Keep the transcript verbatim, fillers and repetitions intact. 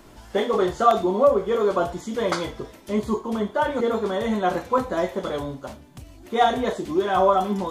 Tengo pensado algo nuevo y quiero que participen en esto. En sus comentarios quiero que me dejen la respuesta a esta pregunta. ¿Qué harías si tuvieras ahora mismo